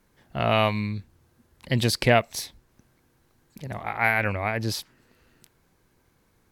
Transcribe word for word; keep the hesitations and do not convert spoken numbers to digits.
um, and just kept, you know, I, I don't know. I just,